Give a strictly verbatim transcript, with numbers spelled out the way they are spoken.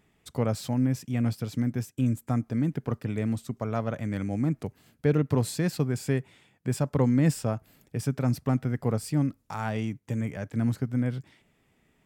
corazones y a nuestras mentes instantáneamente porque leemos su palabra en el momento. Pero el proceso de, ese, de esa promesa, ese trasplante de corazón, hay, ten, tenemos que tener